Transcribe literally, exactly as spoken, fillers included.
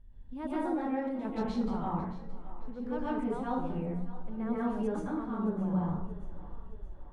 He has a letter of introduction to art. He recovered his health here, and now feels uncommonly well.